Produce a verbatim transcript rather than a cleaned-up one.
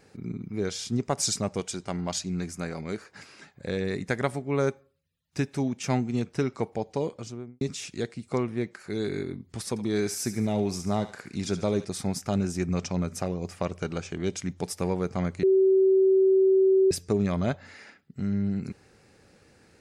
wiesz, nie patrzysz na to, czy tam masz innych znajomych. I ta gra w ogóle tytuł ciągnie tylko po to, żeby mieć jakikolwiek po sobie sygnał, znak i że dalej to są Stany Zjednoczone, całe otwarte dla siebie, czyli podstawowe tam jakieś spełnione.